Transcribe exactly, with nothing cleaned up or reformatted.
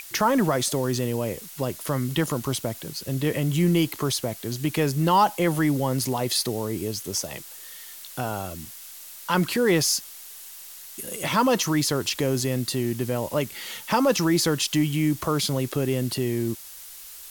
trying to write stories anyway, like from different perspectives and and unique perspectives, because not everyone's life story is the same. Um, I'm curious, how much research goes into develop, like how much research do you personally put into